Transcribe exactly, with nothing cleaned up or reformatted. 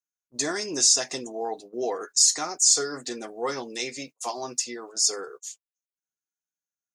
During the Second World War, Scott served in the Royal Navy Volunteer Reserve.